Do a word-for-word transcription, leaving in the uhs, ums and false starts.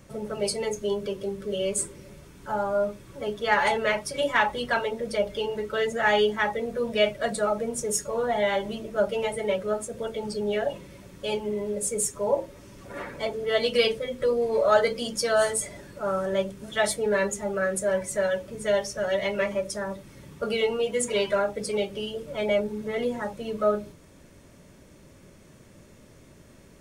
information is being taken place. Uh, like yeah, I'm actually happy coming to Jetking because I happen to get a job in Cisco and I'll be working as a network support engineer in Cisco. I'm really grateful to all the teachers uh, like Rashmi ma'am, Salman sir, sir, Kizar sir and my H R for giving me this great opportunity, and I'm really happy about